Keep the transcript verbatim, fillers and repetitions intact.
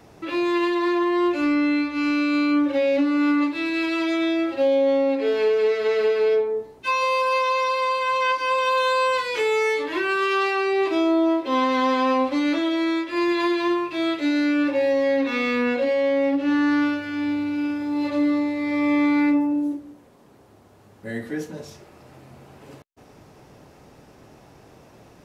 Merry Christmas.